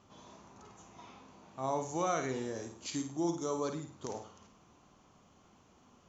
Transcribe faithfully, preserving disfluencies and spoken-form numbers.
авария чего говорить то